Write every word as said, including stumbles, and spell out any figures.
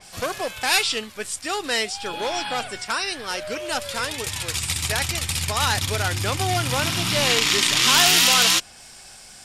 Purple Passion, but still managed to roll across the timing line. Good enough time for second spot, but our number one run of the day, this highly modified